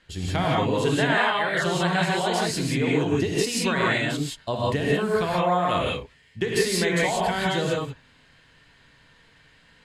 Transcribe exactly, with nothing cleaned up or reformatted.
Combos, and now Arizona has a licensing deal with Dixie Brands of Denver, Colorado. Dixie makes all kinds of